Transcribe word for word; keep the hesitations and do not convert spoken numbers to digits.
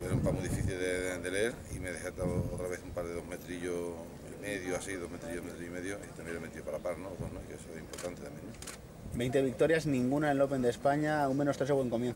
Era un pan muy difícil de, de leer y me dejé otra vez un par de dos metrillos y medio, así, dos metrillos, metro y medio, y también lo he metido para par, ¿no? Dos, ¿no? Que eso es importante también, ¿no? veinte victorias, ninguna en el Open de España, un menos tres o buen comienzo.